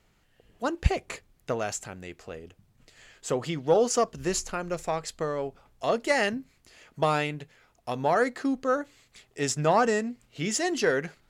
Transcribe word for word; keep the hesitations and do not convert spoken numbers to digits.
one pick the last time they played. So he rolls up this time to Foxborough again. Mind, Amari Cooper is not in. He's injured,